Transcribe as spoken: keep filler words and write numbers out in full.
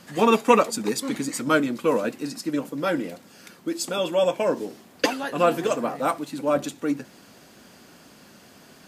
one of the products of this, because it's ammonium chloride, is it's giving off ammonia, which smells rather horrible. I like and I'd forgotten about that, which is why I just breathed